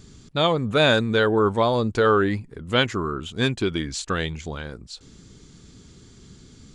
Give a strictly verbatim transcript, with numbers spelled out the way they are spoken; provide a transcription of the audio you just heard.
Now and then there were voluntary adventurers into these strange lands.